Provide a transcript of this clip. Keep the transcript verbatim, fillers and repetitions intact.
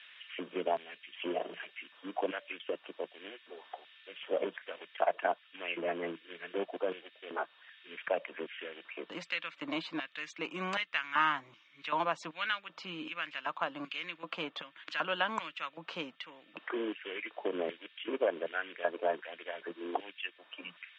zinasifiana yuko na pesa tuko kwenye boko sio extra kutata maelana lokho kangikona isikhathi sesiyakhe. I-State of the Nation address le inceda ngani njengoba sibona ukuthi ibandla lakho alingeni kukhetho njalo lanqotshwa kukhetho. Iqiniso elikhona ukuthi ibandla lami kali kali kali kali linqotshwe kukhetho.